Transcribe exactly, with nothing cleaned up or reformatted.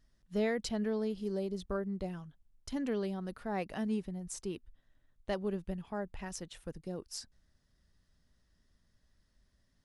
There tenderly he laid his burden down, tenderly on the crag uneven and steep, that would have been hard passage for the goats.